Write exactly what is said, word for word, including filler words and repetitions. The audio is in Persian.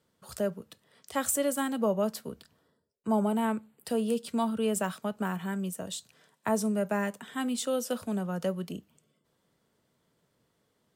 اخته بود. تقصیر زن بابات بود. مامانم تا یک ماه روی زخمات مرهم میذاشت. از اون به بعد همیشه عضو خانواده بودی.